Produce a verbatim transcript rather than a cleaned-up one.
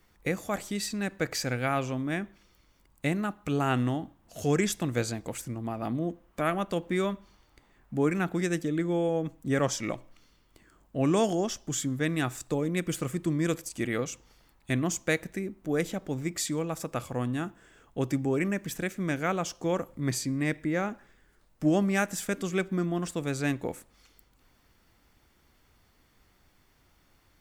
έχω αρχίσει να επεξεργάζομαι ένα πλάνο χωρίς τον Βεζένκοφ στην ομάδα μου, πράγμα το οποίο μπορεί να ακούγεται και λίγο γερόσιλο. Ο λόγος που συμβαίνει αυτό είναι η επιστροφή του Μίροτιτς κυρίως, ενός παίκτη που έχει αποδείξει όλα αυτά τα χρόνια ότι μπορεί να επιστρέφει μεγάλα σκορ με συνέπεια που όμοιά της φέτος βλέπουμε μόνο στο Βεζένκοφ.